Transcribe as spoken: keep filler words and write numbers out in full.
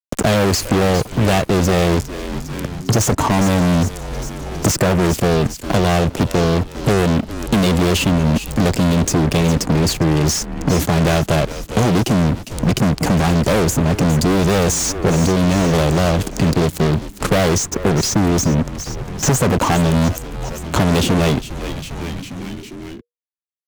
I always feel that is a just a common discovery for a lot of people who are in, in aviation looking into getting into ministry. Is they find out that, oh, we can we can combine both, and I can do this, what I'm doing now, what I love, and do it for Christ overseas, and it's just like a common combination, like